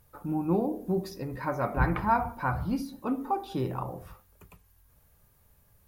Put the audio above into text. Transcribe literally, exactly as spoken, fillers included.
Monod wuchs in Casablanca, Paris und Poitiers auf.